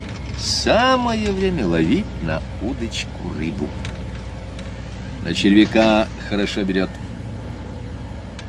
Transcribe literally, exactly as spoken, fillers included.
Самое время ловить на удочку рыбу. На червяка хорошо берет